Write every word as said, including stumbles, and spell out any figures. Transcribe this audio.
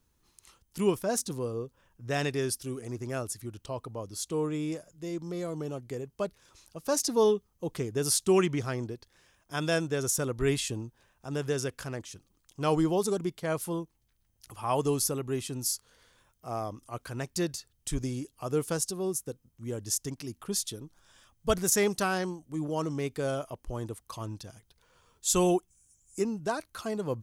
through a festival than it is through anything else. If you were to talk about the story, they may or may not get it. But a festival, okay, there's a story behind it, and then there's a celebration, and then there's a connection. Now, we've also got to be careful of how those celebrations um, are connected to the other festivals, that we are distinctly Christian, but at the same time, we want to make a, a point of contact. So in that kind of a